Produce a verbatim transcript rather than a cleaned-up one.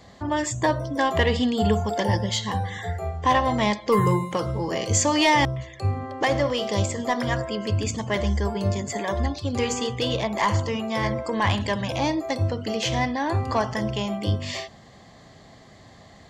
Mag-stop na, pero hinilo ko talaga siya para mamaya tulog pag-uwi. So, yeah. By the way guys, ang daming activities na pwedeng gawin dyan sa loob ng Kinder City, and after nyan, kumain kami and nagpabili siya ng cotton candy.